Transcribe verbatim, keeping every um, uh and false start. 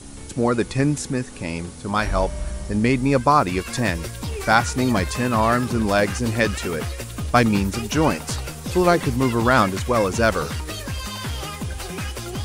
It's more the tinsmith came to my help and made me a body of tin, fastening my tin arms and legs and head to it by means of joints, so that I could move around as well as ever.